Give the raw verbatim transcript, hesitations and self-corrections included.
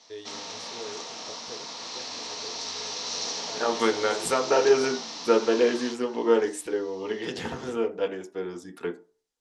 No, pues no en sandalias, en sandalias es irse un poco al extremo, porque yo no uso sandalias, pero sí prefiero.